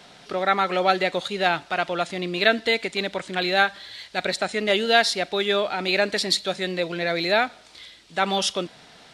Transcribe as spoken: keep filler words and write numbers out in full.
Programa Global de Acogida para Población Inmigrante, que tiene por finalidad la prestación de ayudas y apoyo a migrantes en situación de vulnerabilidad. Damos